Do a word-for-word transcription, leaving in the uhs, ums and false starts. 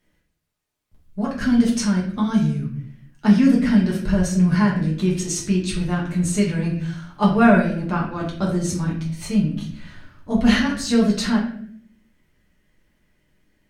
What kind of type are you? Are you the kind of person who happily gives a speech without considering or worrying about what others might think? Or perhaps you're the type...